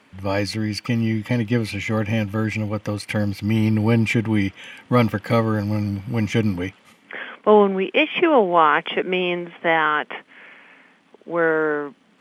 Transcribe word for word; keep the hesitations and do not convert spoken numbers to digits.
advisories. Can you kind of give us a shorthand version of what those terms mean? When should we run for cover and when, when shouldn't we? Well, when we issue a watch, it means that we're